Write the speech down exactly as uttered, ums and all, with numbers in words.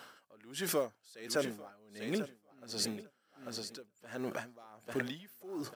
Og Lucifer, Satan, Lucifer, var jo en engel. Altså sådan, altså, han, han var på lige fod